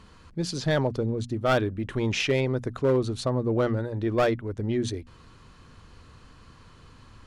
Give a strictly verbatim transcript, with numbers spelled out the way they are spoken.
Missus Hamilton was divided between shame at the clothes of some of the women and delight with the music.